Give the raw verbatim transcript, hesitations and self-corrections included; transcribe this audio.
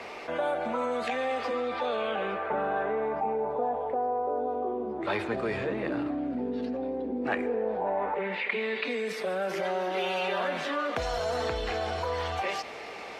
Life में कोई है या नहीं? इश्क की सजा